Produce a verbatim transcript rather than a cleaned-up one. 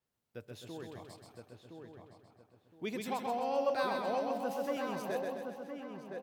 that the story talks about. We can talk all about all of the things that